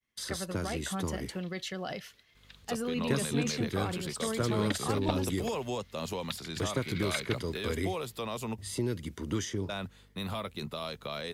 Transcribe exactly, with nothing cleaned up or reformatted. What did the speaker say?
Discover the right content to enrich your life. As a leading destination for audio storytelling. Puoli vuotta on Suomessa siis harkinta-aika. Ja jos puolesta on asunut niin harkinta-aikaa ei